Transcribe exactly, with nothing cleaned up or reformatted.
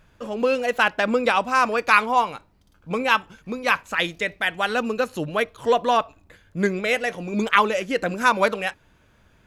ของมึงไอสัตว์แต่มึงอย่าเอาผ้ามาไว้กลางห้องอ่ะมึงอยากมึงอยากใส่เจ็ดแปดวันแล้วมึงก็สุมไว้รอบๆหนึ่งเมตรอะไรของมึงมึงเอาเลยไอ้เหี้ยแต่มึงห้ามมาไว้ตรงเนี้ย